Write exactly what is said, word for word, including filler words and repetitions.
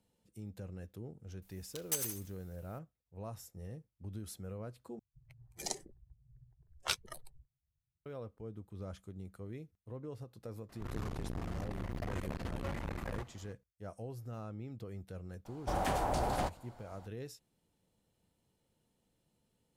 internetu, že tie servery u Joinera vlastne budú smerovať ku ale pôjdu ku záškodníkovi. Robilo sa to tak za tým, keď tiež čiže ja oznámim do internetu, že í pé adres